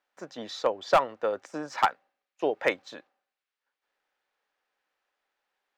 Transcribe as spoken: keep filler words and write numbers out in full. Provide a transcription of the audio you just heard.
自己手上的资产做配置。